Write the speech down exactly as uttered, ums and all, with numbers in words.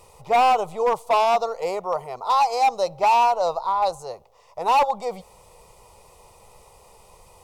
God of your father Abraham. I am the God of Isaac, and I will give you